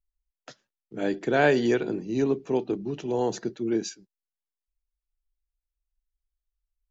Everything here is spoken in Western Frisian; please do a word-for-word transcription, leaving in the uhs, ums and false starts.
Wy krije hjir in hiele protte bûtenlânske toeristen.